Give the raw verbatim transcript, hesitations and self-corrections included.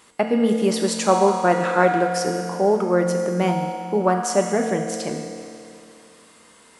Epimetheus was troubled by the hard looks and the cold words of the men who once had reverenced him.